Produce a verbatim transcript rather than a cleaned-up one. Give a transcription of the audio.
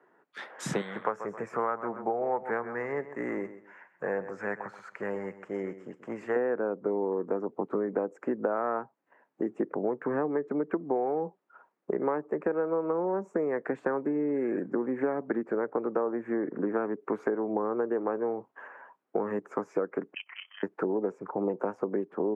Sim, Tipo com assim, tem seu lado bom, obviamente, é, dos recursos que, que, que, que gera, do, das oportunidades que dá, e tipo, muito, realmente muito bom. E, mas tem, querendo ou não, assim, a questão de, do livre-arbítrio, né? Quando dá o livre- livre-arbítrio pro ser humano, é demais um, uma rede social que ele pode tudo, assim, comentar sobre tudo.